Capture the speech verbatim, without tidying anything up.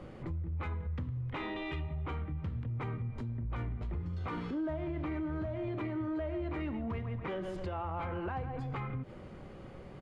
Lady, lady, lady with the starlight,